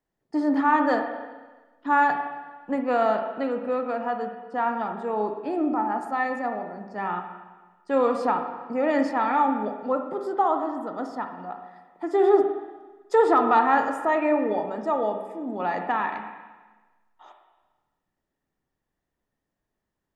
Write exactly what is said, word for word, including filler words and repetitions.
就是他的他那个那个哥哥他的家长就硬把他塞在我们家，就想有点想让我，我不知道他是怎么想的，他就是就想把他塞给我们，叫我父母来带。